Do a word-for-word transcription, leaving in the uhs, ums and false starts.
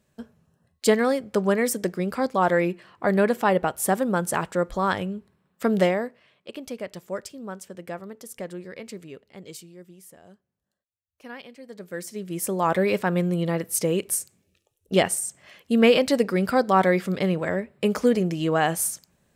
Generally, the winners of the green card lottery are notified about seven months after applying. From there, it can take up to fourteen months for the government to schedule your interview and issue your visa. Can I enter the diversity visa lottery if I'm in the United States? Yes, you may enter the green card lottery from anywhere, including the U S